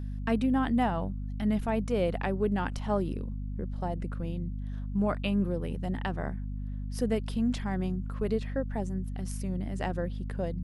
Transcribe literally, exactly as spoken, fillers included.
"I do not know, and if I did, I would not tell you," replied the queen, more angrily than ever, so that King Charming quitted her presence as soon as ever he could.